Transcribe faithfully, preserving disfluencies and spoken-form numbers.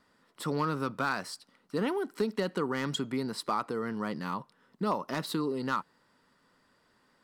to one of the best. Did anyone think that the Rams would be in the spot they're in right now? No, absolutely not.